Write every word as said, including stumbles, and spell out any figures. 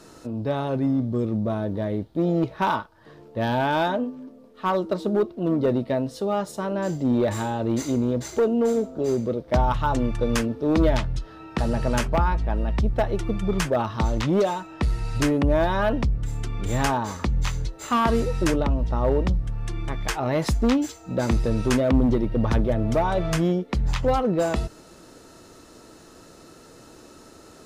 dari berbagai pihak, dan hal tersebut menjadikan suasana di hari ini penuh keberkahan tentunya. Karena kenapa? Karena kita ikut berbahagia dengan ya hari ulang tahun Kakak Lesti, dan tentunya menjadi kebahagiaan bagi keluarga